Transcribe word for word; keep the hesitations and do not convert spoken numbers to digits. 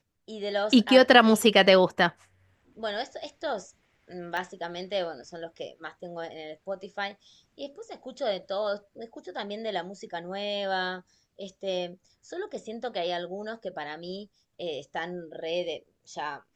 Y de los ¿Y qué otra música te gusta? bueno, esto- estos mm, básicamente, bueno, son los que más tengo en el Spotify. Y después escucho de todo, escucho también de la música nueva, este, solo que siento que hay algunos que para mí eh, están re de, ya